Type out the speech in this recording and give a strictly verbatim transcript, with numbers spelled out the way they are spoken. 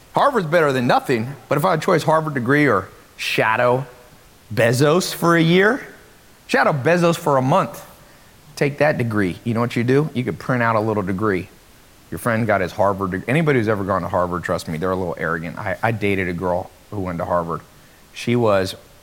Harvard's better than nothing, but if I had a choice, Harvard degree or shadow Bezos for a year, shadow Bezos for a month, take that degree. You know what you do? You could print out a little degree. Your friend got his Harvard degree. Anybody who's ever gone to Harvard, trust me, they're a little arrogant. I, I dated a girl who went to Harvard. She was